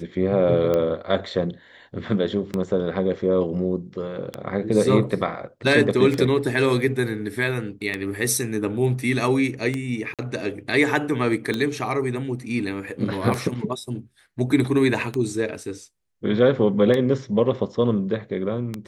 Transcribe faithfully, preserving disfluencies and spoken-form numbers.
فيها اكشن. بشوف مثلا حاجه فيها غموض، آه، حاجه كده ايه بالظبط. بتبقى تحس لا انت انت قلت بتفهم. نقطة حلوة جدا، ان فعلا يعني بحس ان دمهم تقيل قوي. اي حد أج... اي حد ما بيتكلمش عربي دمه تقيل. انا بح- ما بعرفش هم اصلا ممكن يكونوا بيضحكوا ازاي اساسا. مش عارف، هو بلاقي الناس بره فطسانه من الضحك، يا جدعان